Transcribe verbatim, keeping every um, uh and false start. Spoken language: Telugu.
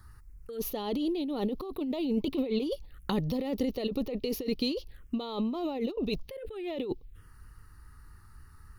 ఓసారి నేను అనుకోకుండా ఇంటికి వెళ్ళి అర్ధరాత్రి తలుపు తట్టేసరికి మా అమ్మ వాళ్ళు బిత్తరపోయారు.